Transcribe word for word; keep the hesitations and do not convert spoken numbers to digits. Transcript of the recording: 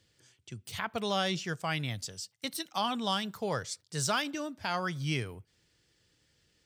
to capitalize your finances. It's an online course designed to empower you